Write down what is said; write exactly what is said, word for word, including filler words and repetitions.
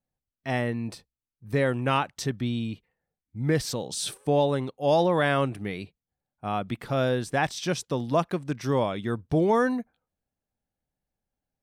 and there not to be missiles falling all around me, uh, because that's just the luck of the draw. You're born